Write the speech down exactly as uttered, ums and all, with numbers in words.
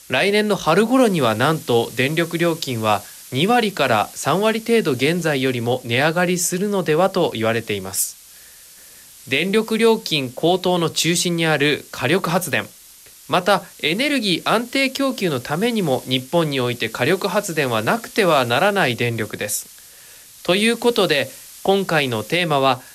来年の春頃にはなんと電力料金はにわりからさんわり程度現在よりも値上がりするのではと言われています。電力料金高騰の中心にある火力発電、またエネルギー安定供給のためにも日本において火力発電はなくてはならない電力です。ということで今回のテーマは